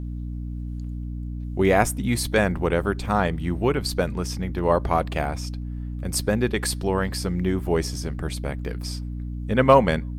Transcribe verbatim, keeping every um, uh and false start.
We ask that you spend whatever time you would have spent listening to our podcast and spend it exploring some new voices and perspectives. In a moment,